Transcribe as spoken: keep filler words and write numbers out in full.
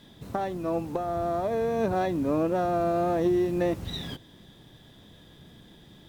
Hai no ba hai no rai ne